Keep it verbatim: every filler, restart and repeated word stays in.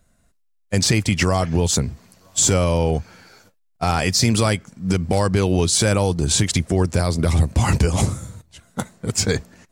and safety Gerard Wilson. So uh, it seems like the bar bill was settled, the sixty-four thousand dollars bar bill. That's it.